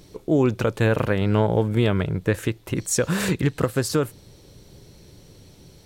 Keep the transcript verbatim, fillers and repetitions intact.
ultraterreno, ovviamente fittizio. Il professor